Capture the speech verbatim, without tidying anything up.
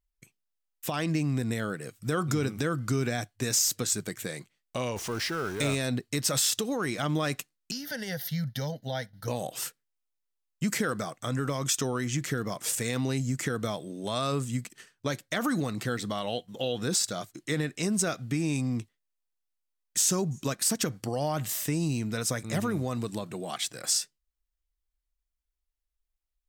finding the narrative. They're good mm-hmm. at, they're good at this specific thing. Oh, for sure. Yeah. And it's a story. I'm like, even if you don't like golf, you care about underdog stories. You care about family. You care about love. You like everyone cares about all, all this stuff. And it ends up being so like such a broad theme that it's like mm-hmm. everyone would love to watch this.